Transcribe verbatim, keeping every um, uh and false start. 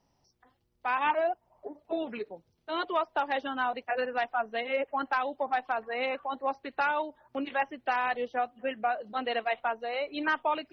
para o público. Tanto o Hospital Regional de Cajazeiras vai fazer, quanto a U P A vai fazer, quanto o Hospital Universitário J. Bandeira vai fazer, e na Policlínica